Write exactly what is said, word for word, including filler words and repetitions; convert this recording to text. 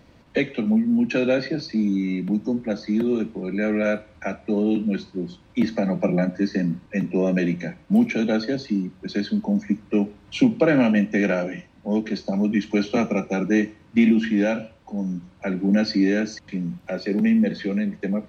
Héctor, muy, muchas gracias y muy complacido de poderle hablar a todos nuestros hispanoparlantes en, en toda América. Muchas gracias y pues es un conflicto supremamente grave, de modo que estamos dispuestos a tratar de dilucidar con algunas ideas sin hacer una inmersión en el tema